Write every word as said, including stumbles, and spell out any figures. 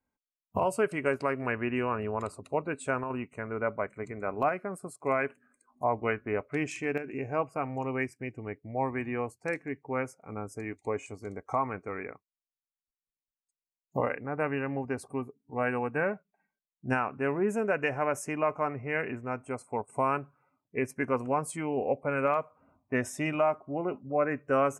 Also, if you guys like my video and you want to support the channel, you can do that by clicking that like and subscribe. I'll greatly appreciate it. It helps and motivates me to make more videos, take requests, and answer your questions in the comment area. Alright, now that we removed the screws right over there. Now, the reason that they have a C-lock on here is not just for fun. It's because once you open it up, the C-lock, what it does